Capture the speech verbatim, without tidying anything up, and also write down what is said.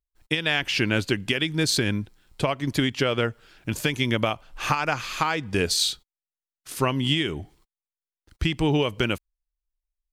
in action as they're getting this in, talking to each other, and thinking about how to hide this from you, people who have been